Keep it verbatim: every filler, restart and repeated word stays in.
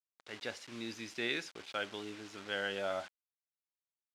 digesting news these days, which I believe is a very uh,